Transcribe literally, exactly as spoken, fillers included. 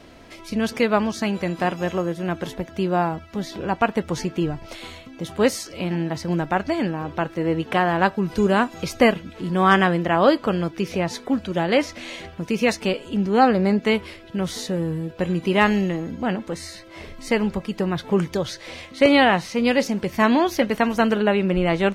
sino es que vamos a intentar verlo desde una perspectiva, pues la parte positiva. Después, en la segunda parte, en la parte dedicada a la cultura, Esther y no Ana vendrá hoy con noticias culturales, noticias que indudablemente nos eh, permitirán, eh, bueno, pues ser un poquito más cultos. Señoras, señores, empezamos, empezamos dándole la bienvenida a Jordi.